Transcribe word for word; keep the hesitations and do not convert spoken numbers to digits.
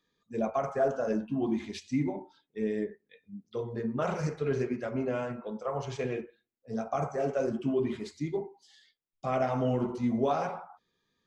de la parte alta del tubo digestivo. Eh, donde más receptores de vitamina A encontramos es en, el, en la parte alta del tubo digestivo, para amortiguar